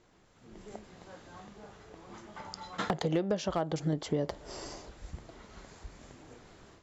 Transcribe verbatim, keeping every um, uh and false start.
а ты любишь радужный цвет